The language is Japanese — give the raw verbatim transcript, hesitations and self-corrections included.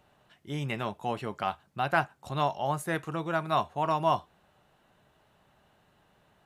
いいねの高評価、またこの音声プログラムのフォローも